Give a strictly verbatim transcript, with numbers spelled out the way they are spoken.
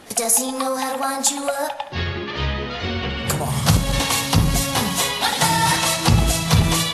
Does he know how to wind you up? Come on.